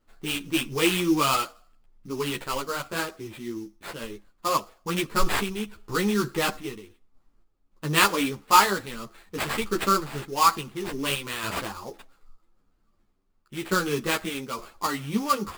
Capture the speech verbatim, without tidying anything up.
The the way you uh, the way you telegraph that is you say, oh, when you come see me, bring your deputy. And that way you fire him as the Secret Service is walking his lame ass out. You turn to the deputy and go, are you unclear